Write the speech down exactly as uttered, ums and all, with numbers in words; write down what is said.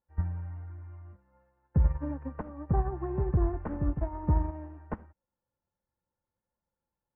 Looking through the window today.